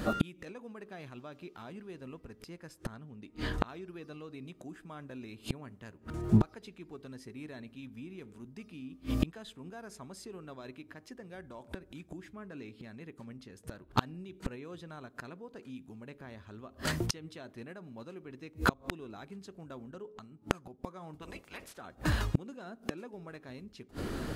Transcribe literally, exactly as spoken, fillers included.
ఈ తెల్ల గుమ్మడికాయ హల్వాకి ఆయుర్వేదంలో ప్రత్యేక స్థానం ఉంది. ఆయుర్వేదంలో దీన్ని కూష్మాండలేహ్యం అంటారు. బక్క చిక్కిపోతున్న శరీరానికి, వీర్య వృద్ధికి, ఇంకా శృంగార సమస్యలు ఉన్న వారికి ఖచ్చితంగా డాక్టర్ ఈ కూష్మాండలేహ్యాన్ని రికమెండ్ చేస్తారు. అన్ని ప్రయోజనాల కలబోత ఈ గుమ్మడికాయ హల్వా. చెంచా తినడం మొదలు పెడితే కప్పులు లాగించకుండా ఉండరు, అంత గొప్పగా ఉంటుంది. Let's start. ముందుగా తెల్ల గుమ్మడికాయని చెక్కు